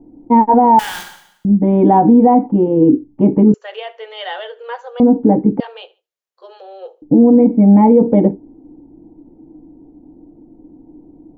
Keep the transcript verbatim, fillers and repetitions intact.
nada de la vida que, que te gustaría tener. A ver, más o menos platícame como un escenario perfecto.